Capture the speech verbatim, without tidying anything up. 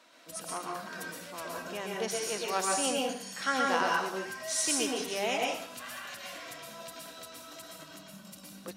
Again, this is Racine Kanga with Cimetière, with